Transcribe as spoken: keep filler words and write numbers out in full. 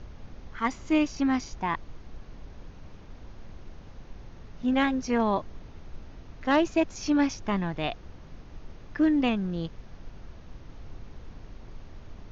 発生しました。避難所を開設しましたので、訓練に